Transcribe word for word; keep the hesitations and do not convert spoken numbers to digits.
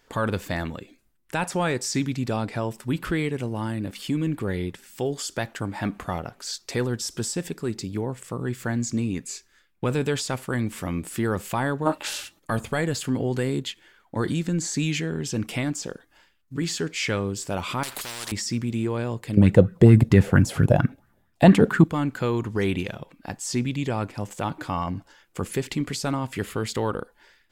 part of the family. That's why at C B D Dog Health, we created a line of human-grade, full-spectrum hemp products tailored specifically to your furry friend's needs. Whether they're suffering from fear of fireworks, arthritis from old age, or even seizures and cancer, research shows that a high-quality C B D oil can make a big difference for them. Enter coupon code RADIO at c b d dog health dot com for fifteen percent off your first order.